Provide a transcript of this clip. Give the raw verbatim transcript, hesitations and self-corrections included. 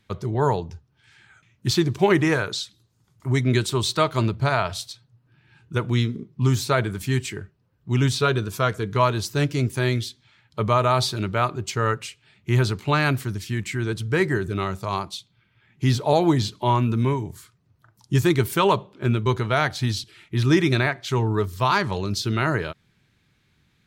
but the world. You see, the point is, we can get so stuck on the past that we lose sight of the future. We lose sight of the fact that God is thinking things about us and about the church. He has a plan for the future that's bigger than our thoughts. He's always on the move. You think of Philip in the book of Acts, he's, he's leading an actual revival in Samaria.